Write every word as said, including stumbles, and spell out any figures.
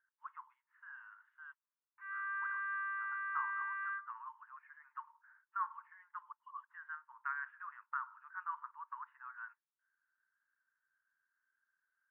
我有一次是，我有一次起得很早，然后睡不着了，我就去运动。那我去运动，我到了健身房，大概是六点半，我就看到很多早起的人。